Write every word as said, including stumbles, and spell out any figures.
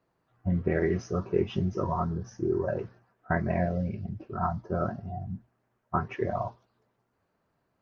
in various locations along the Seaway, primarily in Toronto and Montreal.